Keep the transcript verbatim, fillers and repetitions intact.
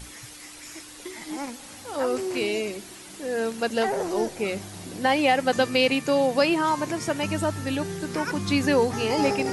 Okay. अ, मतलब okay. नहीं यार, मतलब मेरी तो वही, हाँ मतलब समय के साथ विलुप्त तो कुछ चीजें हो गई हैं, लेकिन